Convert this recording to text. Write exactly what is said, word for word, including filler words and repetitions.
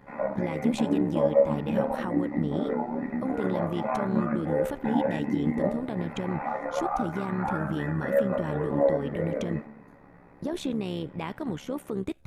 là giáo sư danh dự tại Đại học Howard, Mỹ. Ông từng làm việc trong đội ngũ pháp lý đại diện Tổng thống Donald Trump suốt thời gian Thượng viện mở phiên tòa luận tội Donald Trump. Giáo sư này đã có một số phân tích